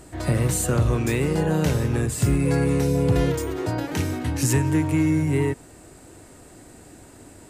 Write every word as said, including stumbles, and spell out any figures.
ऐसा हो मेरा नसीब जिंदगी ये